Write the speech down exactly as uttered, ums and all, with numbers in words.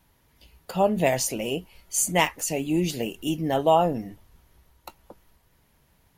Conversely, snacks are usually eaten alone.